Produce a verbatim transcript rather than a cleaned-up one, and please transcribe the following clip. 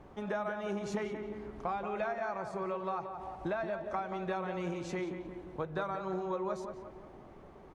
من درنه شيء؟ قالوا لا يا رسول الله، لا يبقى من درنه شيء، والدرن هو الوسط